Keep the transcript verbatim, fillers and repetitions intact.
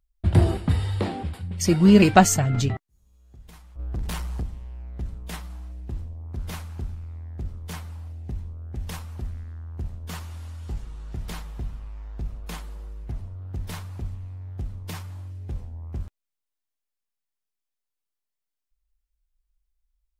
Seguire i passaggi.